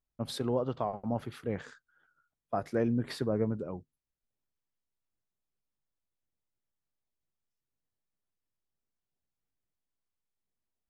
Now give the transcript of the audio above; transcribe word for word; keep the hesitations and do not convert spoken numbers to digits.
نفس الوقت طعمها في فراخ. فهتلاقي الميكس بقى جامد قوي.